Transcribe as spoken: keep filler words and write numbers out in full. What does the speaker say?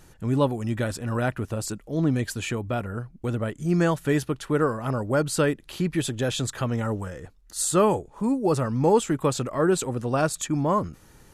And we love it when you guys interact with us. It only makes the show better, whether by email, Facebook, Twitter, or on our website. Keep your suggestions coming our way. So, who was our most requested artist over the last two months?